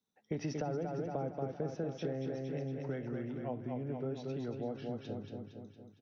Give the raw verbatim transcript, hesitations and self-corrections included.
It is directed by Professor James N. Gregory of the University of Washington.